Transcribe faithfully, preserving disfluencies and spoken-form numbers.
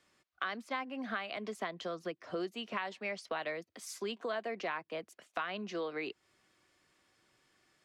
I'm snagging high-end essentials like cozy cashmere sweaters, sleek leather jackets, fine jewelry,